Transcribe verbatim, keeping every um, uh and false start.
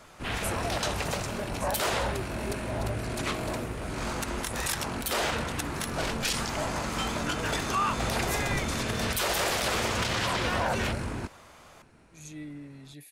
J'ai